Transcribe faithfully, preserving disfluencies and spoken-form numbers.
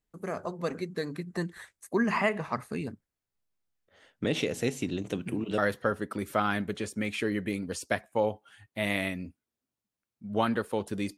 خبرة أكبر جدا جدا في كل حاجة حرفيا. ماشي، اساسي اللي انت بتقوله ده. is perfectly fine, but just make sure you're being respectful and wonderful to these